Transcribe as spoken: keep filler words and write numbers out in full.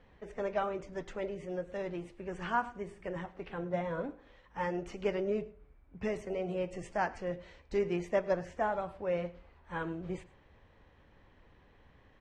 It's going to go into the twenties and the thirties because half of this is going to have to come down, and to get a new person in here to start to do this, they've got to start off where um, this